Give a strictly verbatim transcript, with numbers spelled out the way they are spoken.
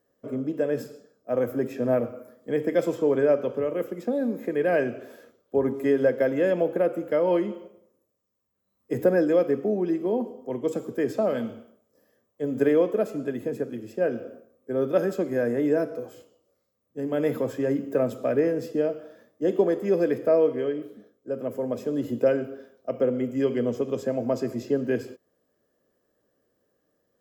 Lo que invitan es a reflexionar, en este caso sobre datos, pero a reflexionar en general, porque la calidad democrática hoy está en el debate público por cosas que ustedes saben, entre otras inteligencia artificial, pero detrás de eso ¿qué hay? Hay datos, y hay manejos, y hay transparencia, y hay cometidos del Estado que hoy la transformación digital ha permitido que nosotros seamos más eficientes